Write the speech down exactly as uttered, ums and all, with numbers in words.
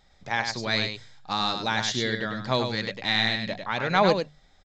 passed away uh, last year during COVID, and I don't know, it